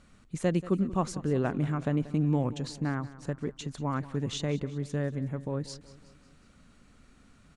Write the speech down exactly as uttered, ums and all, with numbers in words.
He said he couldn't possibly let me have anything more just now, said Richard's wife with a shade of reserve in her voice.